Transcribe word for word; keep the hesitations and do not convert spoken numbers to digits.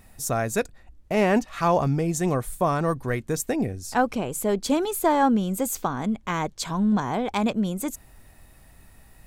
size it, and how amazing or fun or great this thing is. Okay, so 재밌어요 means it's fun. Add 정말 and it means it's